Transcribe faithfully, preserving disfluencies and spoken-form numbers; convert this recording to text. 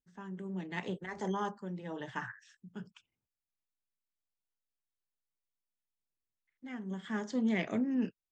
ฟังดูเหมือนนางเอกน่าจะรอดคนเดียวเลยค่ะหนังราคาส่วนใหญ่อ้น